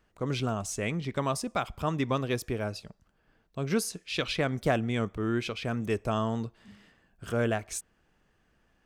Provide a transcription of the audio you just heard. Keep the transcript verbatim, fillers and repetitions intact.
comme je l'enseigne, j'ai commencé par prendre des bonnes respirations. Donc, juste chercher à me calmer un peu, chercher à me détendre, relaxer.